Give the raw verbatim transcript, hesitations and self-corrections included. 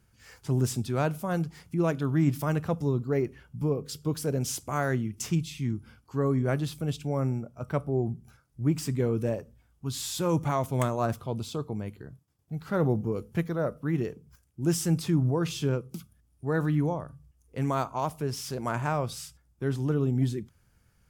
to listen to. I'd find, if you like to read, find a couple of great books, books that inspire you, teach you, grow you. I just finished one a couple weeks ago that was so powerful in my life called The Circle Maker. Incredible book. Pick it up, read it. Listen to worship wherever you are. In my office, at my house, there's literally music.